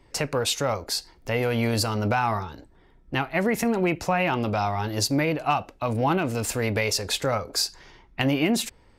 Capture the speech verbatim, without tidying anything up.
tipper strokes that you'll use on the Bowron. Now everything that we play on the Bowron is made up of one of the three basic strokes, and the instrument